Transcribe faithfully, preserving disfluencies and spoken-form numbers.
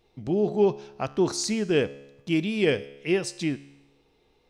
Burgo, a torcida queria este